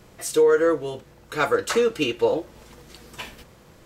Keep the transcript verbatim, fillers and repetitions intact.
Next order will cover two people.